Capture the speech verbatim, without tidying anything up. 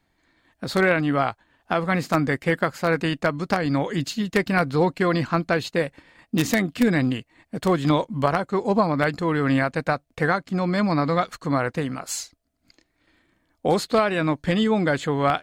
それらにはアフガニスタンで計画されていた部隊の一時的な増強に反対してにせんきゅうねんに当時のバラク・オバマ大統領に宛てた手書きのメモなどが含まれています。オーストラリアのペニー・ウォン外相は